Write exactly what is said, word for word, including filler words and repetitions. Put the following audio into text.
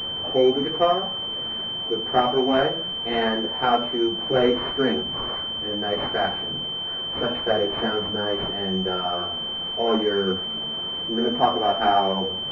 hold the guitar the proper way and how to play strings in a nice fashion, such that it sounds nice. And uh, all your, we're going to talk about how